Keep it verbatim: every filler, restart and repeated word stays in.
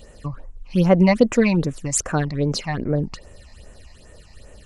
He had never dreamed of this kind of enchantment.